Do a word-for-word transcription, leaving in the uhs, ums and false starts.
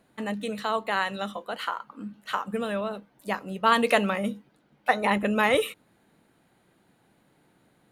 อันนั้นกินข้าวกัน แล้วเขาก็ถาม ถามขึ้นมาเลยว่า "อยากมีบ้านด้วยกันไหม? แต่งงานกันไหม?"